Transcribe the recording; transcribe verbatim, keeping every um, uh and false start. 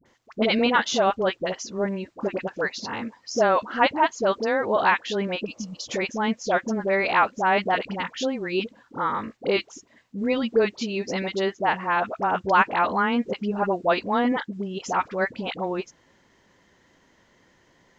and it may not show up like this when you click it the first time. So high pass filter will actually make it so this trace line starts on the very outside that it can actually read. Um, it's really good to use images that have uh, black outlines. If you have a white one, the software can't always